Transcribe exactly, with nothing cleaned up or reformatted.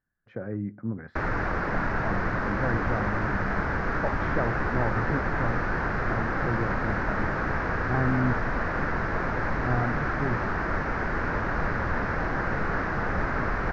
I, I'm not going to say I'm very well top shelf marble picture and um, this is